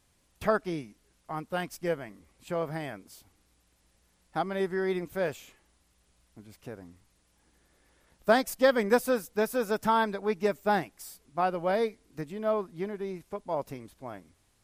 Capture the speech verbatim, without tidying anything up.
Turkey on Thanksgiving? Show of hands. How many of you are eating fish? I'm just kidding. Thanksgiving, this is this is a time that we give thanks. By the way, did you know Unity football team's playing?